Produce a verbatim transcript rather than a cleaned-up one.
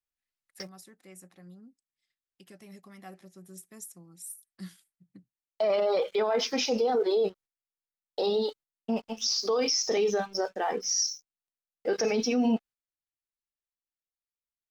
Foi uma surpresa pra mim e que eu tenho recomendado pra todas as pessoas. É, eu acho que eu cheguei a ler em uns dois, três anos atrás. Eu também tenho